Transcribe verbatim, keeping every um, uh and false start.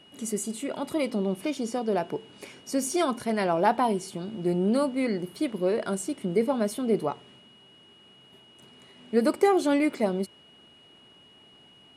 qui se situe entre les tendons fléchisseurs de la peau. Ceci entraîne alors l'apparition de nodules fibreux ainsi qu'une déformation des doigts. Le docteur Jean-Luc Lermus